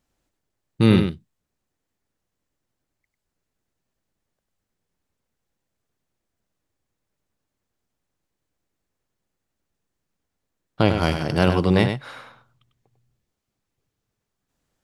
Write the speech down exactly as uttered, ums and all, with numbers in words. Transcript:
うん。はいはいはい。なるほどね。